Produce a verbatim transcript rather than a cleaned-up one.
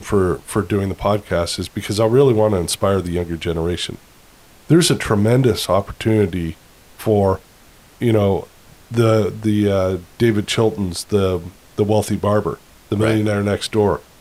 for, for doing the podcast is because I really want to inspire the younger generation. There's a tremendous opportunity for, you know, the the uh, David Chilton's, the the wealthy barber, the millionaire right. next door.